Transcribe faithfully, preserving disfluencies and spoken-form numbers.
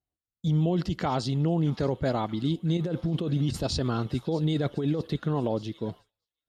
in molti casi non interoperabili né dal punto di vista semantico né da quello tecnologico.